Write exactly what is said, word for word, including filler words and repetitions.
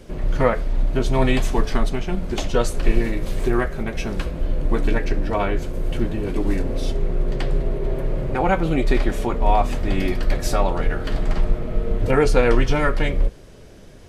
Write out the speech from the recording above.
Correct. There's no need for transmission. It's just a direct connection with electric drive to the, uh, the wheels. Now what happens when you take your foot off the accelerator? There is a regenerating